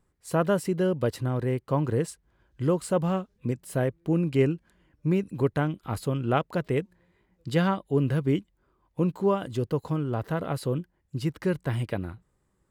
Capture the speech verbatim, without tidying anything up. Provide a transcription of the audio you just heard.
ᱥᱟᱫᱟᱥᱤᱫᱟᱹ ᱵᱟᱪᱷᱱᱟᱣ ᱨᱮ ᱠᱚᱝᱜᱨᱮᱥ ᱞᱳᱠᱥᱚᱵᱷᱟ ᱢᱤᱛᱥᱟᱭ ᱯᱩᱱ ᱜᱮᱞ ᱢᱤᱛ ᱜᱚᱴᱟᱝ ᱟᱥᱚᱱ ᱞᱟᱵ ᱠᱟᱛᱮᱫ, ᱡᱟᱦᱟᱸ ᱩᱱ ᱫᱷᱟᱹᱵᱤᱡ ᱩᱱᱠᱩᱣᱟᱜ ᱡᱚᱛᱚᱠᱷᱚᱱ ᱞᱟᱛᱟᱨ ᱟᱥᱚᱱ ᱡᱤᱛᱠᱟᱹᱨ ᱛᱟᱦᱮᱸ ᱠᱟᱱᱟ ᱾